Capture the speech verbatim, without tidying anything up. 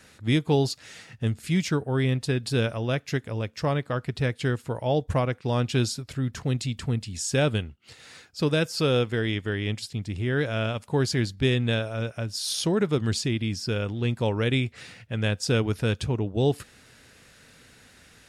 vehicles and future-oriented uh, electric electronic architecture for all product launches through twenty twenty-seven. So that's uh, very, very interesting to hear. Uh, of course, there's been a, a sort of a Mercedes uh, link already, and that's uh, with uh, Toto Wolff.